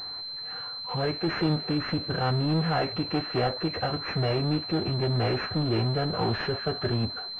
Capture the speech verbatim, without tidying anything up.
Heute sind Defibramin-haltige Fertigarzneimittel in den meisten Ländern außer Vertrieb.